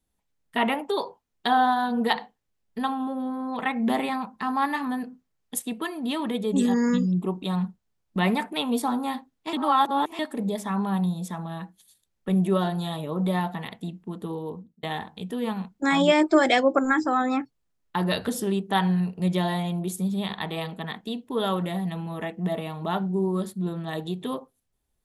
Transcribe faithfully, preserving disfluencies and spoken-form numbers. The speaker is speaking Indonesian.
Kadang tuh eh, nggak nemu Rekdar yang amanah men- meskipun dia udah jadi admin Hmm, grup yang banyak nih misalnya. Eh, itu awal-awalnya dia kerja sama nih sama penjualnya, ya udah kena tipu tuh. Dah, itu yang nah iya agak itu ada aku pernah soalnya. agak kesulitan ngejalanin bisnisnya. Ada yang kena tipu lah, udah nemu Rekdar yang bagus. Belum lagi tuh